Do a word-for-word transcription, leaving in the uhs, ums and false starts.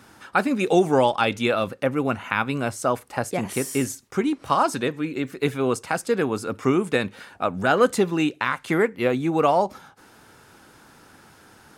I think the overall idea of everyone having a self-testing yes. kit is pretty positive. We, if, if it was tested, it was approved and uh, relatively accurate, uh, you would all